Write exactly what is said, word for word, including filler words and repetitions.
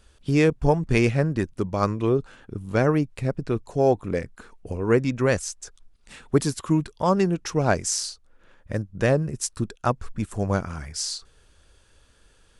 Here Pompey handed the bundle a very capital cork leg, already dressed, which is screwed on in a trice, and then it stood up before my eyes.